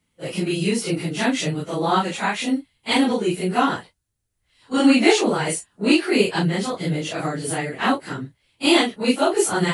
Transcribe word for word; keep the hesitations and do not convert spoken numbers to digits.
that can be used in conjunction with the law of attraction and a belief in God. When we visualize, we create a mental image of our desired outcome, and we focus on that